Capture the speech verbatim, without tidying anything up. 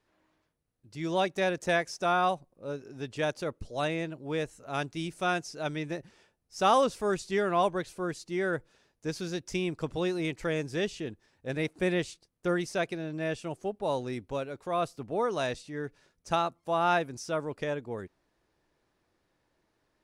Do you like that attack style uh, the Jets are playing with on defense? I mean, the, Salah's first year and Albrecht's first year, this was a team completely in transition, and they finished thirty-second in the National Football League. But across the board last year, top five in several categories.